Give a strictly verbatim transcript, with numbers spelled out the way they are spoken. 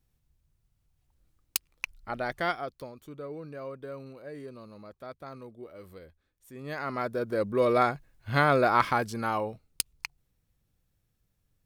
Aɖaka etɔ̃ tu ɖe wo nɔewo ɖe ŋu eye nɔnɔmetata nogo eve si nye amadede blɔ la hã le axadzi na wo.